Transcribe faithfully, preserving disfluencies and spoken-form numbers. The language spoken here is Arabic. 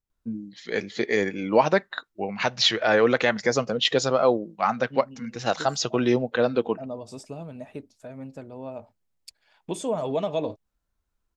الف... الف... لوحدك، ومحدش يبقى يقول لك اعمل كذا ما تعملش كذا بقى، وعندك وقت من م- تسعة ل بص، خمسة كل يوم والكلام ده كله. انا باصص لها من ناحيه، فاهم انت اللي هو، بص هو هو انا غلط،